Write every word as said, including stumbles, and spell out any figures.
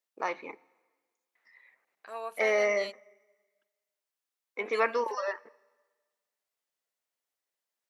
لايف يعني. هو فعلا آه يعني انتي برضو